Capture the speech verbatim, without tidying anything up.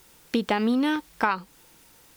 Vitamina K.